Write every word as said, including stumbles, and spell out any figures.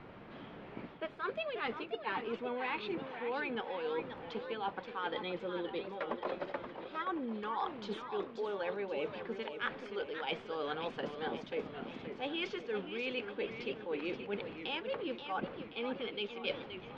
But something we don't think about is when we're actually pouring the oil to fill up a car that needs a little bit more, how not to spill oil everywhere, because it absolutely wastes oil and also smells too. So here's just a really quick tip for you. Whenever you've got anything that needs to get